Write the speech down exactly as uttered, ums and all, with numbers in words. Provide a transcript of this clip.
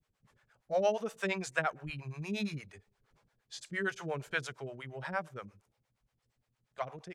All the things that we need, spiritual and physical, we will have them. God will take